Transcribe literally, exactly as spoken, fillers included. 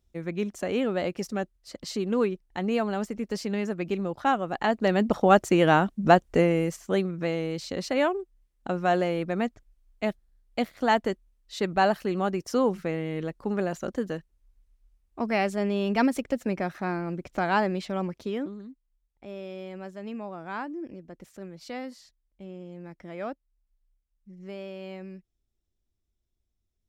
בגיל צעיר, זאת אומרת, שינוי. אני אומנם עשיתי את השינוי הזה בגיל מאוחר, אבל את באמת בחורה צעירה, בת עשרים ושש היום, אבל באמת, איך, איך החלטת שבא לך ללמוד עיצוב ולקום ולעשות את זה? אוקיי, אז אני גם אציג את עצמי ככה בקצרה למי שלא מכיר. Mm-hmm. אז אני מור ארד, אני בת עשרים ושש, מהקריות, ו...